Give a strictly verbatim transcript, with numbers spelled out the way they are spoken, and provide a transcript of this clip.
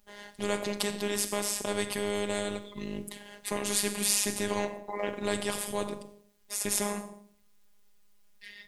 de la conquête de l'espace avec euh, la, la- hum, enfin, je sais plus si c'était vraiment la, la guerre froide. C'est ça.